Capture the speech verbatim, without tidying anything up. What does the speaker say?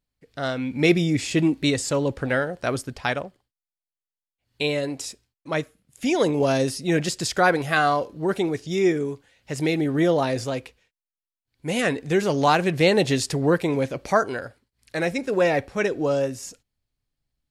Um, maybe you shouldn't be a solopreneur. That was the title. And my feeling was, you know, just describing how working with you has made me realize, like, man, there's a lot of advantages to working with a partner. And I think the way I put it was,